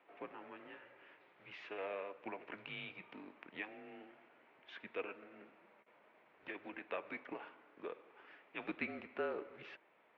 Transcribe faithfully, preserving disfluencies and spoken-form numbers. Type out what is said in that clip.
apa namanya bisa pulang pergi gitu, yang sekitaran Jabodetabek lah, enggak, yang penting kita bisa